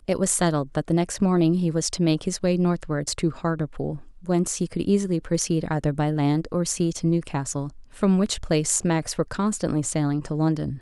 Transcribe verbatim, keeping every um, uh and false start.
It was settled that the next morning he was to make his way northwards to Hartlepool, whence he could easily proceed either by land or sea to Newcastle, from which place smacks were constantly sailing to London.